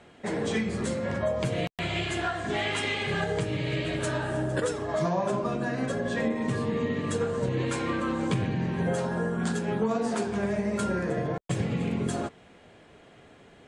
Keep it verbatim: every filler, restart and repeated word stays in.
Jesus. Jesus, Jesus, Jesus. Call on the name of Jesus. Jesus, Jesus, Jesus. What's his name?